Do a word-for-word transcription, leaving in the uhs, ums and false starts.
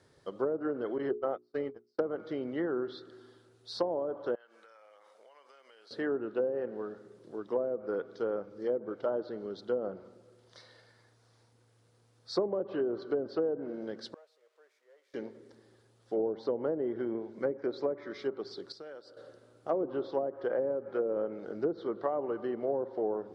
a brethren that we had not seen in seventeen years saw it, and uh, one of them is here today, and we're we're glad that uh, the advertising was done. So much has been said in expressing appreciation for so many who make this lectureship a success. I would just like to add, uh, and this would probably be more for